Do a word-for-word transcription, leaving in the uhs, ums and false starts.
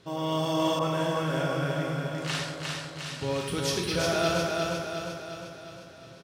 با تو چه کرد